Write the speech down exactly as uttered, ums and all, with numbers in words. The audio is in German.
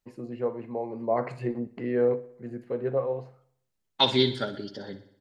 nicht so sicher, ob ich morgen in Marketing gehe. Wie sieht es bei dir da aus? Auf jeden Fall gehe ich dahin.